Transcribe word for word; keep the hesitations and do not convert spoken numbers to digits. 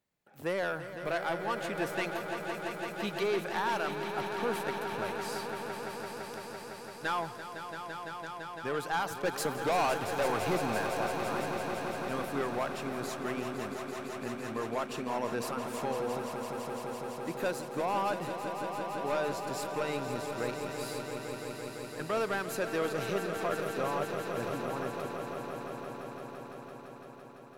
there, but I, I want you to think he gave Adam a perfect place. Now, there was aspects of God that were hidden at that time. You know, if we were watching the screen and, and, and we're watching all of this unfold, because God was displaying his greatness. And Brother Branham said there was a hidden part of God that he wanted to